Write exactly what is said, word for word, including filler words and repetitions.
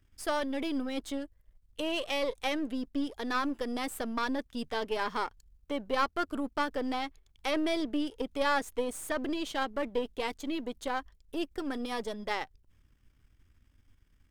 सौ नड़िनुए च ए.ऐल्ल.ऐम्म.वी.पी अनाम कन्नै सम्मानत कीता गेआ हा ते ब्यापक रूपा कन्नै ऐम्म.ऐल्ल.बी. इतिहास दे सभनें शा बड्डे कैचरें बिच्चा इक मन्नेआ जंदा ऐ।